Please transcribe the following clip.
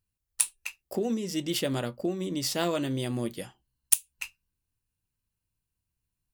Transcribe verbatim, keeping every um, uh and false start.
Kumi zidisha mara kumi ni sawa na mia moja.